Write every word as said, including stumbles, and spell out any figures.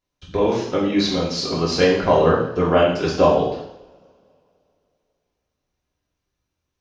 Both amusements of the same color, the rent is doubled.